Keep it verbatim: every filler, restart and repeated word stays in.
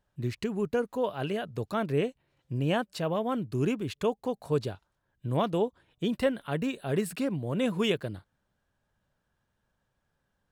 Distributor ᱠᱚ ᱟᱞᱮᱭᱟᱜ ᱫᱳᱠᱟᱱ ᱨᱮ ᱱᱮᱭᱟᱫ ᱪᱟᱵᱟᱣᱟᱱ ᱫᱩᱨᱤᱵ ᱥᱴᱚᱠ ᱠᱚ ᱠᱷᱚᱡᱟ ᱱᱚᱶᱟ ᱫᱚ ᱤᱧ ᱴᱷᱮᱱ ᱟᱹᱰᱤ ᱟᱹᱲᱤᱥ ᱜᱮ ᱢᱚᱱᱮ ᱦᱩᱭ ᱟᱠᱟᱱᱟ ᱾